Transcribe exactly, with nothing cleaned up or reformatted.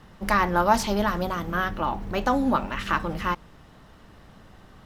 กันแล้วก็ใช้เวลาไม่นานมากหรอกไม่ต้องห่วงนะคะคนไข้